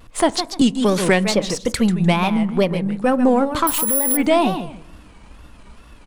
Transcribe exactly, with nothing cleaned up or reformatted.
Such equal friendships between men and women grow more possible every day.